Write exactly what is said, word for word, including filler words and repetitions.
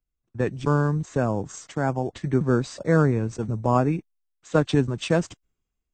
that germ cells travel to diverse areas of the body, such as the chest.